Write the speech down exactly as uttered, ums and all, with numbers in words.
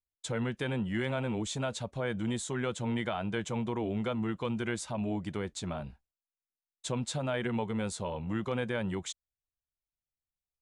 젊을 때는 유행하는 옷이나 잡화에 눈이 쏠려 정리가 안 될 정도로 온갖 물건들을 사 모으기도 했지만 점차 나이를 먹으면서 물건에 대한 욕심